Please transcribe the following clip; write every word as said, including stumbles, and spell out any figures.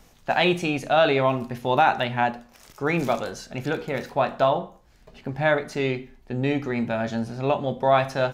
The eighties, earlier on before that, they had green rubbers. And if you look here, it's quite dull. If you compare it to the new green versions, it's a lot more brighter,